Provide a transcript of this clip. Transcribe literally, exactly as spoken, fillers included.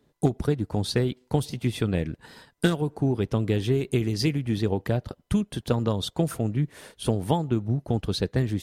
auprès du Conseil constitutionnel. Un recours est engagé et les élus du zéro quatre, toutes tendances confondues, sont vent debout contre cette injustice.